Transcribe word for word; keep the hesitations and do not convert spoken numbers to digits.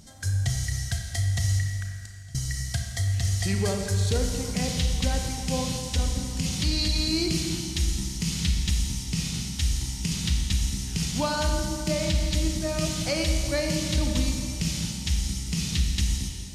He was searching and grabbing for something to eat. One day he felt eight grains a week.